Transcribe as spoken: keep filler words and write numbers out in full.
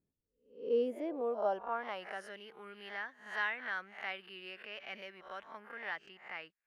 এই যে মোৰ গল্পৰ নায়িকাজনী উৰ্মিলা, যাৰ নাম তাইৰ গিৰিয়েকে এনে বিপদসংকুল ৰাতিত তাইক